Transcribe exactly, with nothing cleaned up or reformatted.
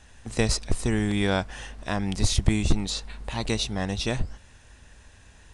this through your um, distributions package manager.